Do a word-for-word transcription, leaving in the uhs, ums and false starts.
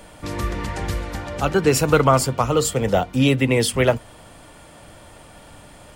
අද දෙසැම්බර් මාසේ පහළොස්වැනිදා ඊයේ දිනේ ශ්‍රී ලංකා